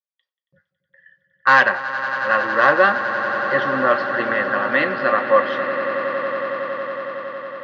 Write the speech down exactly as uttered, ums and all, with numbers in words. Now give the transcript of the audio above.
Ara, la durada és un dels primers elements de la força.